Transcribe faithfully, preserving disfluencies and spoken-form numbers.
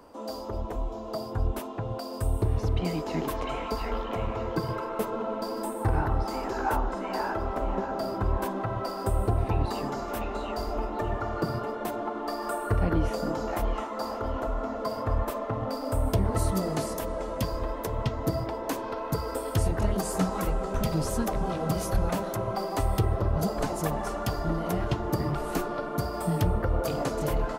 Spiritualité. Corps et âme. Fusion. Talisman. L'osmose. Ce talisman avec plus de cinq mille ans d'histoire représente l'air, le feu, l'eau et la terre.